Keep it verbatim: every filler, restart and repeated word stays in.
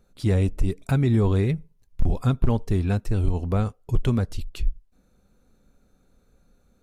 qui a été améliorée pour implanter l'interurbain automatique.